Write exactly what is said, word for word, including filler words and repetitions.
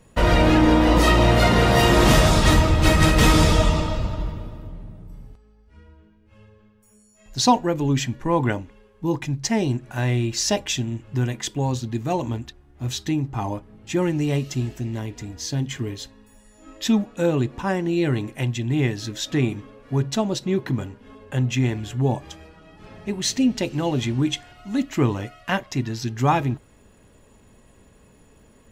The Salt Revolution programme will contain a section that explores the development of steam power during the eighteenth and nineteenth centuries. Two early pioneering engineers of steam were Thomas Newcomen and James Watt. It was steam technology which literally acted as the driving